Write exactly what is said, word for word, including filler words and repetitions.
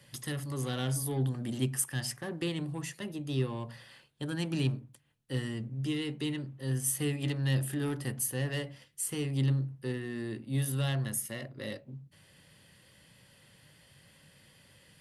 İki tarafında zararsız olduğunu bildiği kıskançlıklar benim hoşuma gidiyor. Ya da ne bileyim e, biri benim e, sevgilimle flört etse ve sevgilim e, yüz vermese ve